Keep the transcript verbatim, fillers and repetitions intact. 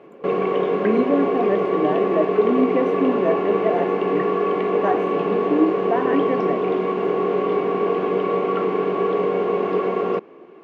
Au niveau international, la communication de la fédération passe beaucoup par Internet.